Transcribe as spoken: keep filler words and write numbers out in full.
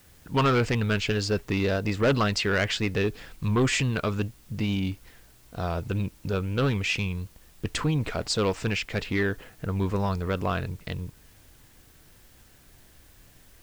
one other thing to mention is that the uh, these red lines here are actually the motion of the the uh, the the milling machine between cuts. So it'll finish cut here and it'll move along the red line and, and